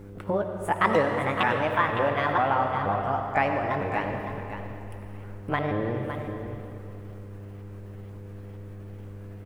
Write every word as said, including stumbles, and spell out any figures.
พูดสักอันหนึ่งนะอธิบายให้ฟังด้วยนะว่าเราเราก็ใกล้หมดแล้วเหมือนกันมันมัน